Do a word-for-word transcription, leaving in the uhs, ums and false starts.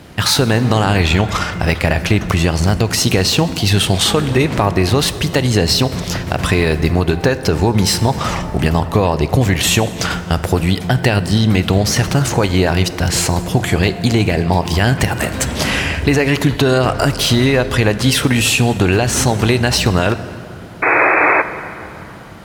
Semaine dans la région, avec à la clé plusieurs intoxications qui se sont soldées par des hospitalisations après des maux de tête, vomissements ou bien encore des convulsions. Un produit interdit mais dont certains foyers arrivent à s'en procurer illégalement via Internet. Les agriculteurs inquiets après la dissolution de l'Assemblée nationale.